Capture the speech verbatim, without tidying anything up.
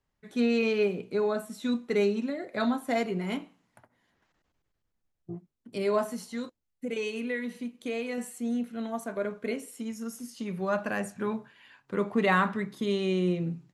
Porque eu assisti o trailer, é uma série, né? Eu assisti o trailer e fiquei assim, falei, nossa, agora eu preciso assistir, vou atrás para eu procurar, porque